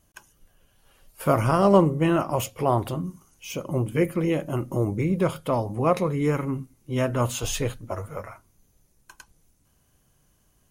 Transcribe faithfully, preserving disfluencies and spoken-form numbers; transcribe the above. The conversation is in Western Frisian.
Ferhalen binne as planten, se ûntwikkelje in ûnbidich tal woartelhierren eardat se sichtber wurde.